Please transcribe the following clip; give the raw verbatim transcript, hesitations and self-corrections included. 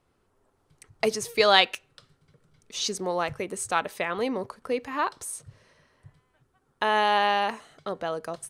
I just feel like she's more likely to start a family more quickly, perhaps. Uh, oh, Bella Goth's